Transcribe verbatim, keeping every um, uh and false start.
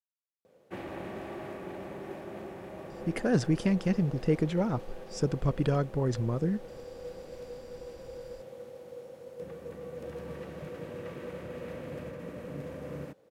Because we can't get him to take a drop, said the puppy dog boy's mother.